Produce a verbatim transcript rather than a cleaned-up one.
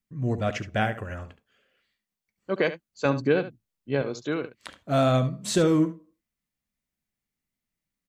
more about your background. Okay. Sounds good. Yeah, let's do it. Um, so